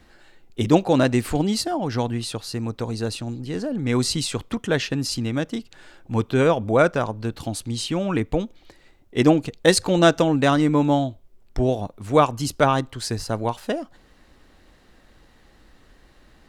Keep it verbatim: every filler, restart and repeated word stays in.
Et donc, on a des fournisseurs aujourd'hui sur ces motorisations de diesel, mais aussi sur toute la chaîne cinématique, moteur, boîte, arbre de transmission, les ponts. Et donc, est-ce qu'on attend le dernier moment pour voir disparaître tous ces savoir-faire ?